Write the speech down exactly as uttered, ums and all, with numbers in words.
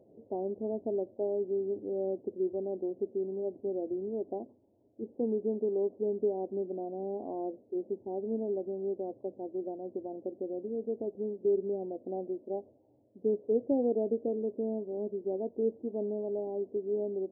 Time थोड़ा सा लगता है, ये तकरीबन दो से तीन मिनट में रेडी नहीं होता। इसको मीडियम टू लो फ्लेम पे आपने बनाना है और छः से सात मिनट लगेंगे तो आपका साबूदाना जो बन करके रेडी हो जाएगा। इतनी देर में हम अपना दूसरा जो शेक है वो रेडी कर लेते हैं। बहुत ही ज़्यादा टेस्टी बनने वाला है। आज तो जो है मेरे